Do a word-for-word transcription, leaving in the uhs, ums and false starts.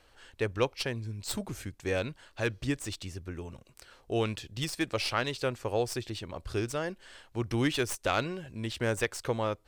der Blockchain hinzugefügt werden, halbiert sich diese Belohnung. Und dies wird wahrscheinlich dann voraussichtlich im April sein, wodurch es dann nicht mehr sechs Komma